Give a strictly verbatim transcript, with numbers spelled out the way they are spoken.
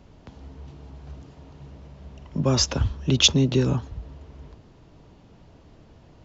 баста личное дело